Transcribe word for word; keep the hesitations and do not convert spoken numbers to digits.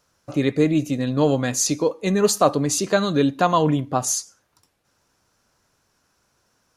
stati reperiti nel Nuovo Messico e nello stato messicano del Tamaulipas.